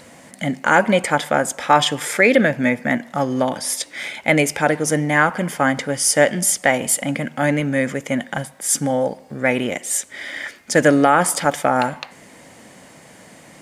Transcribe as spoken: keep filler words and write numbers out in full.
and Agni Tattva's partial freedom of movement are lost, and these particles are now confined to a certain space and can only move within a small radius. So the last tattva